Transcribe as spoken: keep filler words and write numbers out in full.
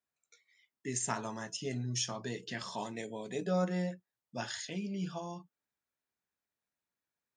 به سلامتی نوشابه که خانواده داره و خیلیها